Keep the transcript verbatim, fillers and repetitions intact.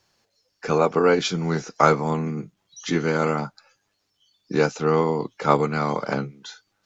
Collaboration with Ivonne Rivera, Jethro Carbonell and